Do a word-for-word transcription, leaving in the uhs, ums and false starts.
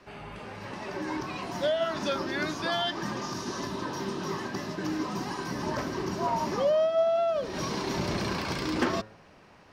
There's the music. Woo!